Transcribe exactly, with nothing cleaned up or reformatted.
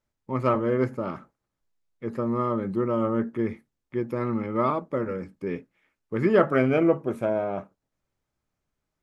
Vamos a ver esta, esta nueva aventura, a ver qué, qué tal me va, pero este, pues sí, aprenderlo pues a,